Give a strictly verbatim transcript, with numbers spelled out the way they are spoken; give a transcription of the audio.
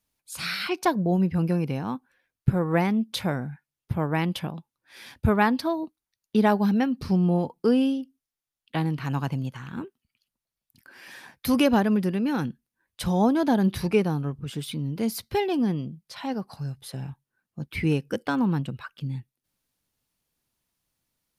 살짝 모음이 변경이 돼요. parental, parental. parental이라고 하면 부모의 라는 단어가 됩니다. 두 개 발음을 들으면 전혀 다른 두 개의 단어를 보실 수 있는데 스펠링은 차이가 거의 없어요. 뭐 뒤에 끝 단어만 좀 바뀌는.